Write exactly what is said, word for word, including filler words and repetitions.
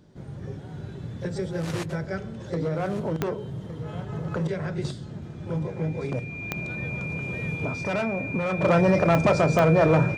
Dan saya sudah memerintahkan jajaran untuk kejar habis kelompok-kelompok ini. Nah sekarang memang pertanyaannya kenapa sasarannya adalah